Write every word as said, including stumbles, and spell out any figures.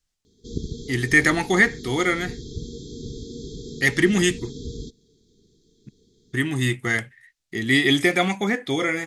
Ele tem até uma corretora, né? É Primo Rico. Primo Rico, é. Ele, ele tem até uma corretora, né?